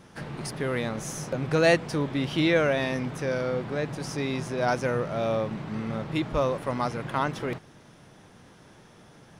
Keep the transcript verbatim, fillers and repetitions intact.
experience. I'm glad to be here and uh, glad to see the other um, people from other countries.